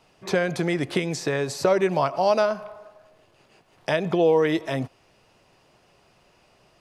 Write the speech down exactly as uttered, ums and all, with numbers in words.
Turned to me, the king says, so did my honor and glory and